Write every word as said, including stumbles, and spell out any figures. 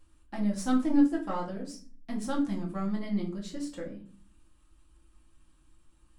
I know something of the Fathers and something of Roman and English history.